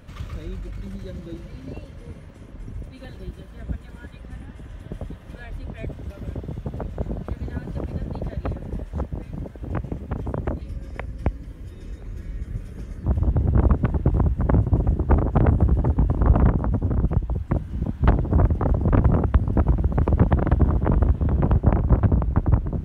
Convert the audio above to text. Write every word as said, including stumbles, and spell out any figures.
सही कितनी ही जम गई पिघल गई जैसे अपन ने वहाँ देखा ना तो ऐसे क्रैक होगा लेकिन यहाँ से पिघल नहीं जा रही है।